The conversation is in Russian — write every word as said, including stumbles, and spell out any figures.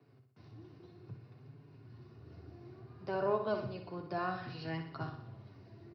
дорога в никуда жека